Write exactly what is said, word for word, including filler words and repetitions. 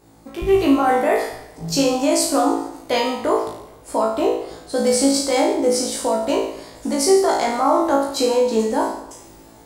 Quantity demanded changes from ten to fourteen. So this is ten, this is fourteen. This is the amount of change in the